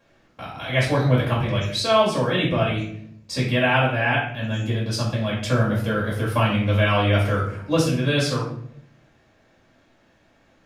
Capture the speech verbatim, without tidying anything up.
uh, I guess working with a company like yourselves or anybody to get out of that and then get into something like term if they're if they're finding the value after listening to this or